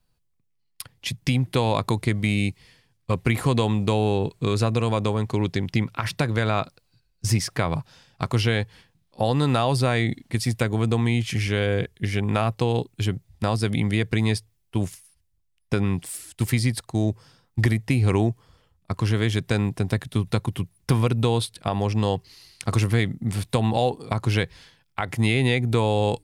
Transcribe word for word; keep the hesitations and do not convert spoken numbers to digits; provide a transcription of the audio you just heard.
či týmto ako keby príchodom do Zadorova do Vancouveru tým, tým až tak veľa získava. Akože on naozaj, keď si tak uvedomíš, že, že na to, že naozaj im vie priniesť tú, ten, tú fyzickú gritty hru, akože vieš, že ten, ten takú, tú, takú tú tvrdosť a možno akože v tom, akože ak nie je niekto